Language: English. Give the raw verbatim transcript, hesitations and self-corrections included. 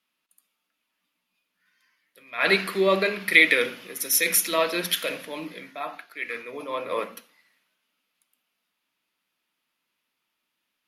The Manicouagan crater is the sixth largest confirmed impact crater known on Earth.